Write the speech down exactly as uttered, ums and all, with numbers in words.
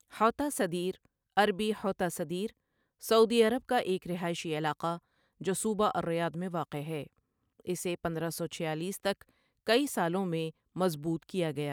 حوطہ سدیر عربی حوطة سدير سعودی عرب کا ایک رہائشی علاقہ جو صوبہ الریاض میں واقع ہے اسے پندرہ سو چھیالیس تک کئی سالوں میں مضبوط کیا گیا ۔